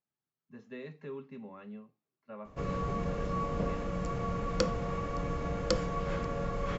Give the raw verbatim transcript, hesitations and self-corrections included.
Desde este último año trabajó en la comunidad de San Miguel.